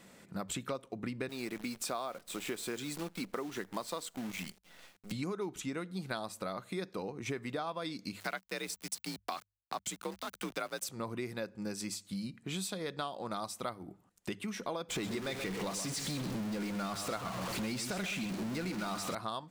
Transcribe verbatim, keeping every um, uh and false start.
Například oblíbený rybí cár, což je seříznutý proužek masa z kůží. Výhodou přírodních nástrah je to, že vydávají i charakteristický pach a při kontaktu dravec mnohdy hned nezjistí, že se jedná o nástrahu. Teď už ale přejdeme ke klasickým umělým nástrahám. K nejstarším umělým nástrahám